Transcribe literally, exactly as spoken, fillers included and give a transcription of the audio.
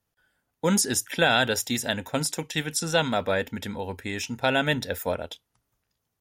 Uns ist klar, dass dies eine konstruktive Zusammenarbeit mit dem Europäischen Parlament erfordert.